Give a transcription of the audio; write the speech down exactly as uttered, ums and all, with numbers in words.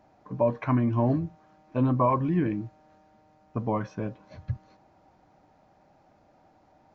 about coming home than about leaving," the boy said.